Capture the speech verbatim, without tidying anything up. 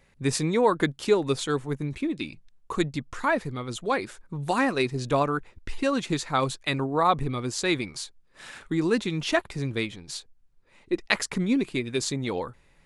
The Señor could kill the serf with impunity, could deprive him of his wife, violate his daughter, pillage his house, and rob him of his savings. Religion checked his invasions. It excommunicated the Señor.